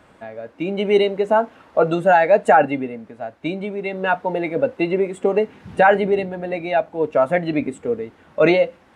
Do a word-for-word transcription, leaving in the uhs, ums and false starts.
आएगा तीन G B RAM के साथ और दूसरा आएगा चार जी बी रैम के साथ। तीन जी बी रैम में आपको मिलेगी बत्तीस जी बी की स्टोरेज, चार जी बी रैम में मिलेगी आपको चौंसठ जी बी की स्टोरेज। और ये